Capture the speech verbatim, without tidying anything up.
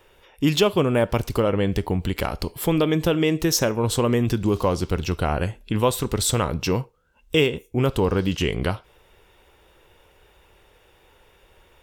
Il gioco non è particolarmente complicato, fondamentalmente servono solamente due cose per giocare, il vostro personaggio e una torre di Jenga.